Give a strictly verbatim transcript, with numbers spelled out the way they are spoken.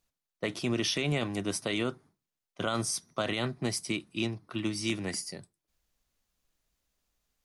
Таким решениям недостает транспарентности и инклюзивности.